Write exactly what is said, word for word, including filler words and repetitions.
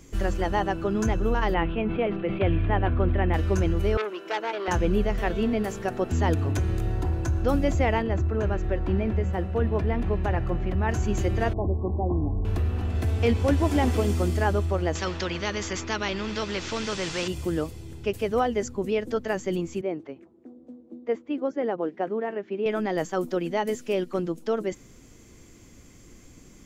trasladada con una grúa a la agencia especializada contra narcomenudeo ubicada en la avenida Jardín en Azcapotzalco, donde se harán las pruebas pertinentes al polvo blanco para confirmar si se trata de cocaína. El polvo blanco encontrado por las autoridades estaba en un doble fondo del vehículo, que quedó al descubierto tras el incidente. Testigos de la volcadura refirieron a las autoridades que el conductor vestía